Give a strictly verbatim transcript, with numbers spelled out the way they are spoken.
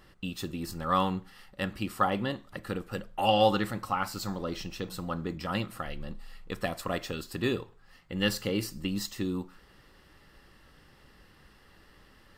each of these in their own M P fragment. I could have put all the different classes and relationships in one big giant fragment if that's what I chose to do. In this case, these two